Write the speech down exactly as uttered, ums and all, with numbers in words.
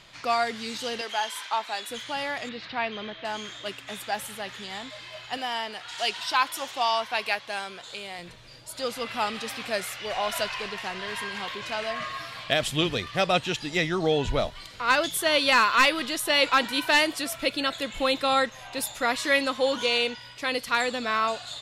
guard usually their best offensive player and just try and limit them like as best as I can. And then like shots will fall if I get them, and steals will come just because we're all such good defenders and we help each other. Absolutely. How about just, yeah, your role as well? I would say, yeah, I would just say on defense, just picking up their point guard, just pressuring the whole game, trying to tire them out.